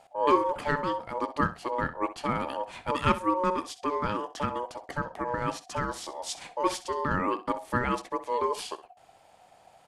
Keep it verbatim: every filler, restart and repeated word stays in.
Cody and the Darklight return, and every minute's delay tending to compromise Tyson's misdemeanor at first resolution.